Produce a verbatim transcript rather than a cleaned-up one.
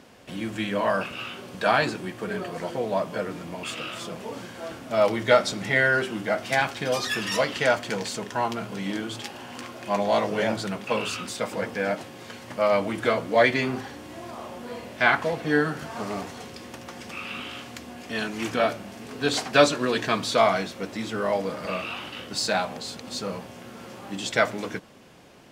U V R dyes that we put into it a whole lot better than most stuff. So uh, we've got some hairs, we've got calf tails, because white calf tail is so prominently used on a lot of wings and a post and stuff like that. Uh, we've got whiting hackle here, uh, and we've got, this doesn't really come sized, but these are all the, uh, the saddles. So you just have to look at